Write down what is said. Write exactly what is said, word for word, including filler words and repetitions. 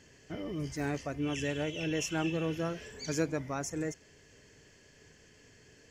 जहाँ फातिमा ज़हरा अलैहिस्सलाम का रोज़ा, हज़रत अब्बास